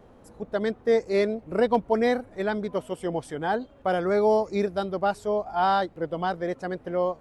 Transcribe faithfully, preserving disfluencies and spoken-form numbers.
justamente en recomponer el ámbito socioemocional para luego ir dando paso a retomar derechamente los